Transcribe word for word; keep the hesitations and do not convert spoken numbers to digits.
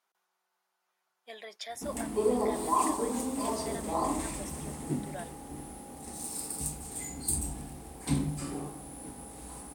El rechazo a mí me encanta, pero es sinceramente una cuestión cultural.